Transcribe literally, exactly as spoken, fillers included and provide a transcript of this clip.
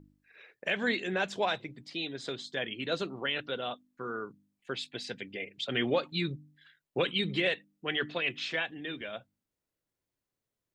Every, and that's why I think the team is so steady. He doesn't ramp it up for for specific games. I mean, what you what you get when you're playing Chattanooga